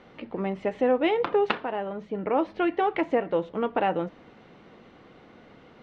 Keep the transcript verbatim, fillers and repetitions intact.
que comencé a hacer oventos para Don Sin Rostro y tengo que hacer dos, uno para Don